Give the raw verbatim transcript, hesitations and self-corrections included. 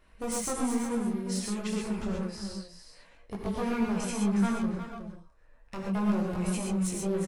This song is strangely composed. It began by singing humble, and ended by singing severe.